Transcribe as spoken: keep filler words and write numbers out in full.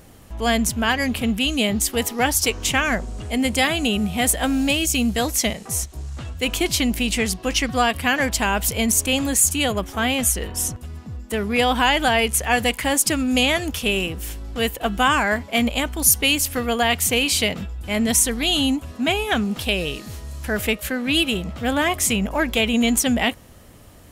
blends modern convenience with rustic charm, and the dining has amazing built-ins. The kitchen features butcher block countertops and stainless steel appliances. The real highlights are the custom man cave, with a bar and ample space for relaxation, and the serene ma'am cave, perfect for reading, relaxing, or getting in some exercise.